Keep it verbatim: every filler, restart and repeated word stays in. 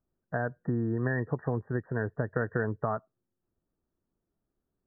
at the Marion Cultural and Civic Center as tech director and thought